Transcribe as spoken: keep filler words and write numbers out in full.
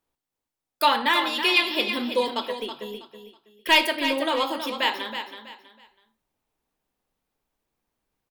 ก่อนหน้านี้ก็ยังเห็นทำตัวปกติใครจะไปรู้หรอว่าเขาคิดแบบนั้น